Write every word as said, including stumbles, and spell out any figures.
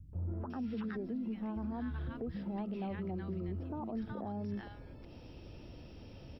wahnsinnige riesige Haare haben. Bisher genau wie mein Mimika und ähm,